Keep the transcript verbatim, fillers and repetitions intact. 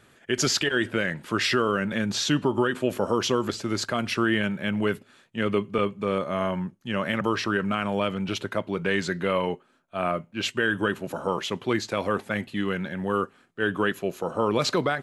it's a scary thing for sure. And, and super grateful for her service to this country. And, and with, you know, the, the, the, um, you know, anniversary of nine eleven just a couple of days ago, uh, just very grateful for her. So please tell her thank you. And, and we're very grateful for her. Let's go back